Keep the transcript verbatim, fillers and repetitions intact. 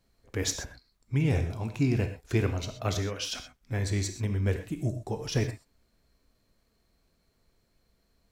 Pestä. Miehellä on kiire firmansa asioissa. Näin siis nimimerkki Ukko Seti.